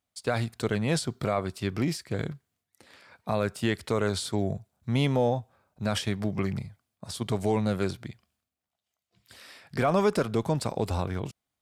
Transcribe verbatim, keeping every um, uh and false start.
vzťahy, ktoré nie sú práve tie blízke, ale tie, ktoré sú mimo našej bubliny. A sú to voľné väzby. Granovetter dokonca odhalil,